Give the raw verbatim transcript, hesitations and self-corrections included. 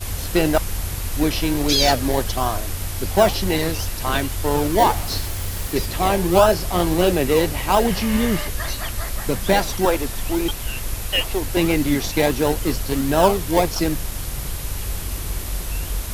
spend wishing we had more time. The question is, time for what? If time was unlimited, how would you use it? The best way to tweak thing into your schedule is to know what's important.